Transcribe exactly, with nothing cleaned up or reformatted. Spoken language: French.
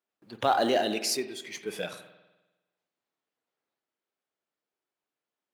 de ne pas aller à l'excès de ce que je peux faire.